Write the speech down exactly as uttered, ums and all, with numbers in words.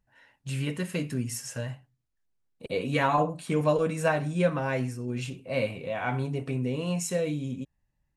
Devia ter feito isso, sabe? É, e é algo que eu valorizaria mais hoje. É, é a minha independência